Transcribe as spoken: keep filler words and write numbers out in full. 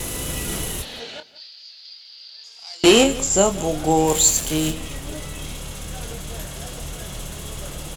олег забугорский